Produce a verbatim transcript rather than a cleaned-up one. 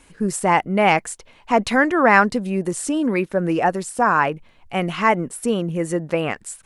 who sat next, had turned around to view the scenery from the other side and hadn't seen his advance.